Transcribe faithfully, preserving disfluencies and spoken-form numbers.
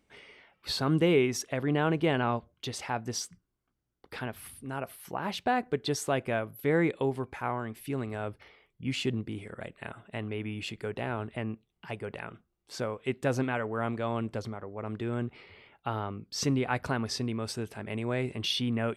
some days, every now and again, I'll just have this kind of, not a flashback, but just like a very overpowering feeling of, you shouldn't be here right now, and maybe you should go down, and I go down. So it doesn't matter where I'm going, it doesn't matter what I'm doing. Um, Cindy, I climb with Cindy most of the time anyway, and she know